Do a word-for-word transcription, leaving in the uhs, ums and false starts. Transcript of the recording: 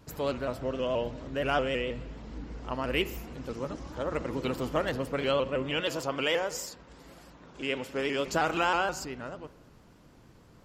Todo el transporte del AVE a Madrid. Entonces, bueno, claro, repercute en nuestros planes. Hemos perdido reuniones, asambleas y hemos pedido charlas y nada, pues